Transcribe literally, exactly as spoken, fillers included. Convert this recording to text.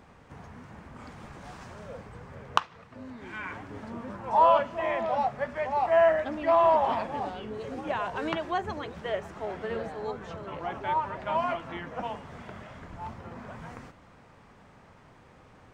Oh, I mean, yeah, I mean, it wasn't like this cold, but it was a little chilly. Right back for a couple here.